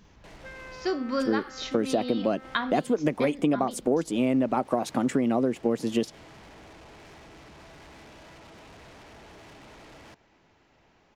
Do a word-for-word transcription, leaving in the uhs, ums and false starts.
for, for a second, but that's what the great thing about sports and about cross country and other sports is just